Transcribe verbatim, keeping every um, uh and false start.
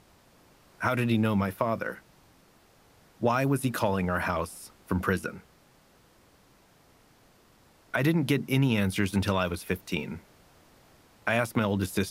How did he know my father? Why was he calling our house from prison? I didn't get any answers until I was fifteen. I asked my oldest sister